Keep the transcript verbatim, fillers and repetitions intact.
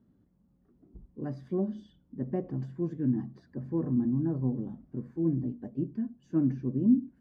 Les flors, de pètals fusionats que formen una gola profunda i petita, són sovint